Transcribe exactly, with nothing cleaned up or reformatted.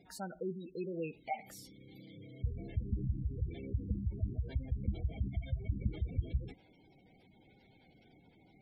on O D eight oh eight X.